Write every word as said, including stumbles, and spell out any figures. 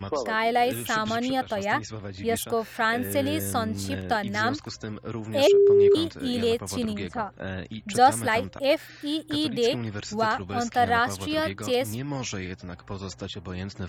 कायलाई सामान्यतया यसको फ्रान्सेली संक्षिप्त नाम एफइई-ले चिनिन्छ, जसलाई एफइई डे वा अन्तर्राष्ट्रिय चेस